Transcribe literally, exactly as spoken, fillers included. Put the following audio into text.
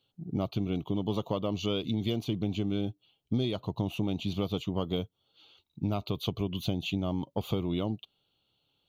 na tym rynku, no bo zakładam, że im więcej będziemy my jako konsumenci zwracać uwagę na to, co producenci nam oferują,